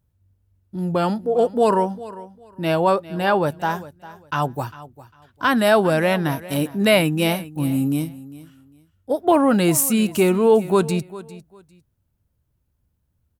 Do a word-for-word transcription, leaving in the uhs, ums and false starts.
mgbe ụkpụrụ na-eweta agwa a na-ewere na-enye onyinye. Ụkpụrụ na-esi ike ruo ogo dị